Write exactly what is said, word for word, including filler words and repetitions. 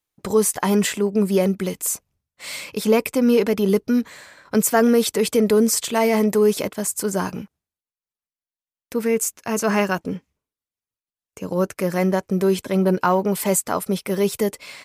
Brust einschlugen wie ein Blitz. Ich leckte mir über die Lippen und zwang mich durch den Dunstschleier hindurch etwas zu sagen. »Du willst also heiraten?« Die rot geränderten, durchdringenden Augen fest auf mich gerichtet,